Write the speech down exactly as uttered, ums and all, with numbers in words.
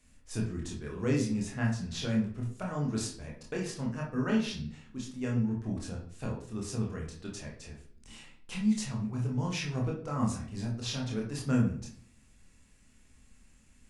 said Rouletabille, raising his hat and showing the profound respect based on admiration which the young reporter felt for the celebrated detective. "Can you tell me whether Monsieur Robert Darzac is at the chateau at this moment?"